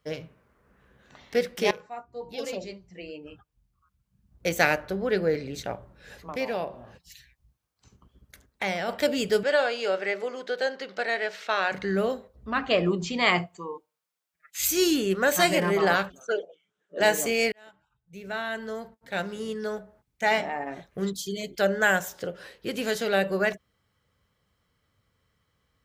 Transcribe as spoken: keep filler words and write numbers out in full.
Sì. Mi ha Perché fatto io pure i so, centrini. esatto, pure quelli c'ho. Però, Madonna. eh, ho capito, però io avrei voluto tanto imparare a farlo. Ma che è l'uncinetto? Sì, ma Ma sai sei che una relax? pazza. La Io. sera, divano, camino, tè, Eh. uncinetto a nastro. Io ti faccio la coperta